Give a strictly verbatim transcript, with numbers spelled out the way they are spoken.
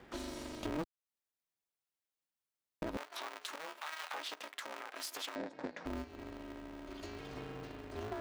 Konturanarchitektur ist sicher auch Kultur.